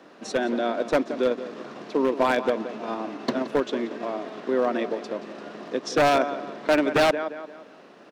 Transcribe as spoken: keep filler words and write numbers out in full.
and uh, attempted to, to revive them. Um, and unfortunately, uh, we were unable to. It's uh, kind of a doubt.